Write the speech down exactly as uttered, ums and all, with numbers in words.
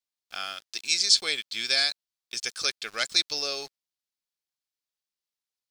Uh, the easiest way to do that is to click directly below